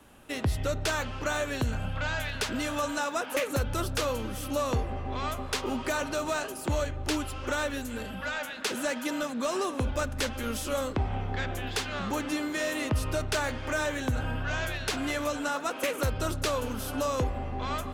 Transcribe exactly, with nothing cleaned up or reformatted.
Что так правильно, не волноваться за то, что ушло. У каждого свой путь праведный, закинув голову под капюшон. Будем верить, что так правильно, не волноваться за то, что ушло.